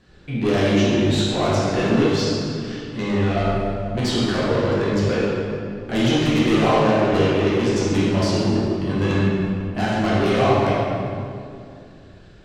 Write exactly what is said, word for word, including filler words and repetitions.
Yeah, I usually do squats and deadlifts, and uh, mixed with a couple other things, but I usually take a day off after leg day because it's a big muscle group, and then after my day off, I